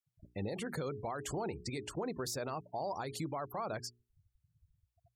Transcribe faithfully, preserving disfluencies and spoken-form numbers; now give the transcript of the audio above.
and enter code B A R twenty to get twenty percent off all I Q Bar products